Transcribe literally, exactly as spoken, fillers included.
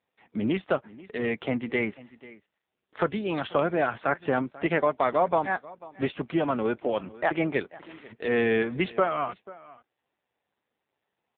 ministerkandidat. Øh, Fordi Inger Støjberg har sagt til ham, det kan jeg godt bakke op om, ja. hvis du giver mig noget i porten. Ja. Til gengæld. Øh, vi spørger